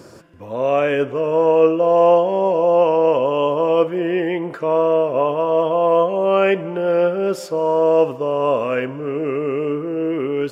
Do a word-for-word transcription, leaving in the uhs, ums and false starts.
By the loving kindness of thy mercy,